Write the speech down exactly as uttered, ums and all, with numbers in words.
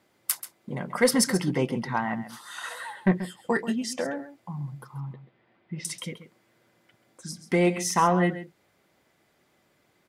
you know, Christmas cookie baking time. Or Easter. Oh my god. I used to get this big, solid